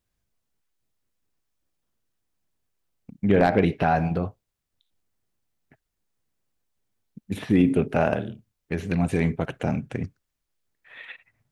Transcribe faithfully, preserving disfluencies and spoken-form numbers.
Yo era gritando. Sí, total. Es demasiado impactante.